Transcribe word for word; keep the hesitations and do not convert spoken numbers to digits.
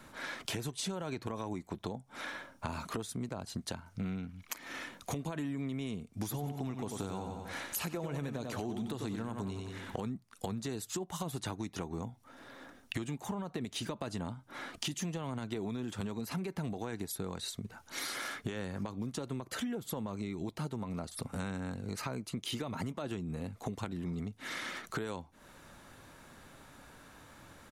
계속 치열하게 돌아가고 있고 또. 아, 그렇습니다. 진짜. 음. 공팔일육 님이 무서운 꿈을 꿨어요. 사경을 헤매다 겨우 눈 떠서 일어나 보니 언, 언제 소파 가서 자고 있더라고요. 요즘 코로나 때문에 기가 빠지나? 기충전환하게 오늘 저녁은 삼계탕 먹어야겠어요. 하셨습니다. 예, 막 문자도 막 틀렸어. 막 이 오타도 막 났어. 예, 지금 기가 많이 빠져 있네. 공팔일육 님이. 그래요.